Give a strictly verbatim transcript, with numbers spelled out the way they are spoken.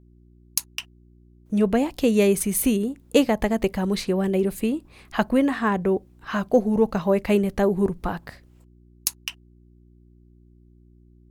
Nyũmba ya K I C C ĩ gatagatĩ ka mũciĩ wa Nairobi, hakuhĩ na handũ ha kũhurũka hoĩkaine ta Uhuru Park.